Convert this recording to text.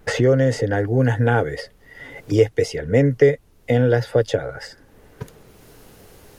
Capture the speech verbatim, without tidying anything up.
en algunas naves y especialmente en las fachadas.